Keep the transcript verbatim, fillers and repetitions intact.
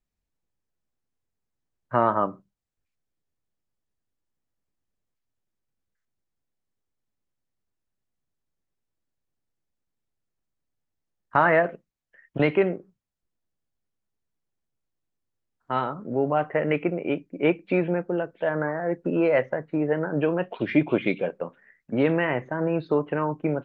हाँ हाँ। हाँ यार, लेकिन हाँ वो बात है, लेकिन एक एक चीज मेरे को लगता है ना यार कि ये ऐसा चीज है ना जो मैं खुशी खुशी करता हूँ। ये मैं ऐसा नहीं सोच रहा हूँ कि